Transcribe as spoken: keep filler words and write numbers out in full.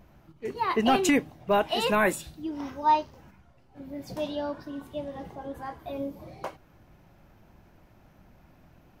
It, yeah, it's not cheap, but it's nice. If you like this video, please give it a thumbs up and